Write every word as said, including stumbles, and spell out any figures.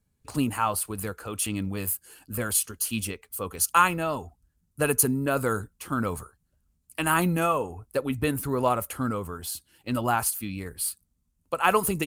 clean house with their coaching and with their strategic focus. I know that it's another turnover. And I know that we've been through a lot of turnovers in the last few years. But I don't think that